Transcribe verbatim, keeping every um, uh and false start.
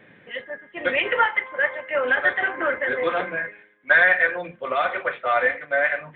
मैं ਇਹਨੂੰ ਬੁਲਾ ਕੇ ਪਛਤਾ ਰਿਹਾ ਕਿ ਮੈਂ ਇਹਨੂੰ